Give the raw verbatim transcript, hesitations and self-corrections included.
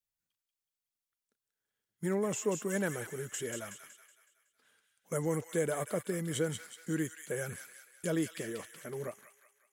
Minulla on suotu enemmän kuin yksi elämä. Olen voinut tehdä akateemisen, yrittäjän ja liikkeenjohtajan uran.